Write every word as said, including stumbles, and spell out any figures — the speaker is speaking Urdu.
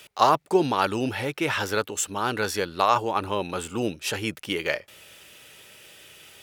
آپ کو معلوم ہے کہ حضرت عثمان رضی اللہ عنہ مظلوم شہید کیے گئے۔